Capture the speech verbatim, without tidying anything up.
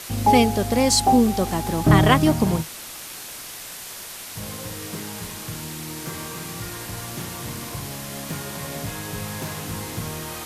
cento tres punto catro, a Radio Común.